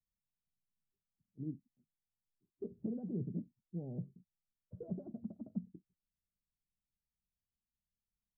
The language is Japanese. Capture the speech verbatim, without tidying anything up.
で、そそれだけですね。もう、